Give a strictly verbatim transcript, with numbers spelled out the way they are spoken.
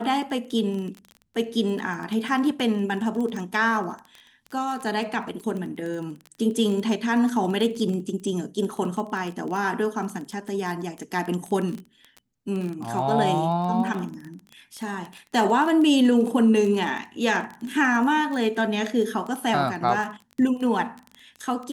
ได้ไปกินไปกินอ่าไททันที่เป็นบรรพบุรุษทั้งเก้าอ่ะก็จะได้กลับเป็นคนเหมือนเดิมจริงๆไททันเขาไม่ได้กินจริงๆอ่ะกินคนเข้าไปแต่ว่าด้วยความสัญชาตญาณอยากจะกลายเป็นคนอืมอ๋อเขาก็เลยต้องทำอย่างนั้นใช่ แต่ว่ามันมีลุงคนนึงอ่ะอยากหามากเลยตอนเนี้ยคือเขาก็แซอ่าวกันครับว่าลุงหนวดเขา